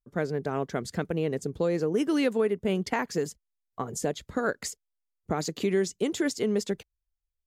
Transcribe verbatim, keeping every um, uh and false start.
President Donald Trump's company and its employees illegally avoided paying taxes on such perks. Prosecutors' interest in Mister